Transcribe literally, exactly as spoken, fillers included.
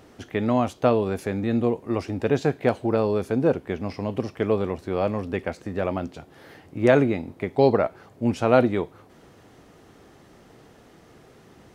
que no ha estado defendiendo los intereses que ha jurado defender, que no son otros que los de los ciudadanos de Castilla-La Mancha. Y alguien que cobra un salario